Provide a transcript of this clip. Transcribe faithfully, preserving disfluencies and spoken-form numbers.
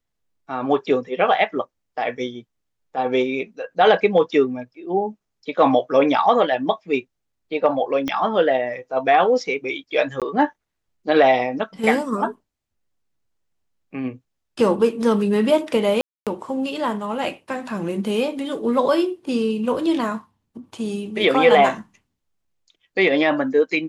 À, môi trường thì rất là áp lực, tại vì tại vì đó là cái môi trường mà kiểu chỉ còn một lỗi nhỏ thôi là mất việc, chỉ còn một lỗi nhỏ thôi là tờ báo sẽ bị chịu ảnh hưởng á, nên là nó Thế căng á thẳng hả? lắm. Ừ. Kiểu bây giờ mình mới biết cái đấy, kiểu không nghĩ là nó lại căng thẳng đến thế. Ví dụ lỗi thì lỗi như nào thì ví bị dụ coi như là là nặng. ví dụ như mình đưa tin